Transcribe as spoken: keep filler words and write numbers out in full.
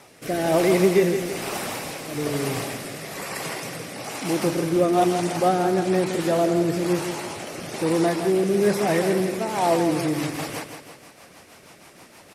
Kali ini guys, aduh, butuh perjuangan banyak nih perjalanan di sini. Turun naik gunung guys, akhirnya kali di sini.